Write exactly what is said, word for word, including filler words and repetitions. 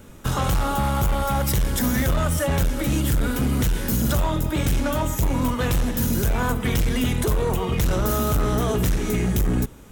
Heart to yourself, be true. Don't be no fool when love really don't love you.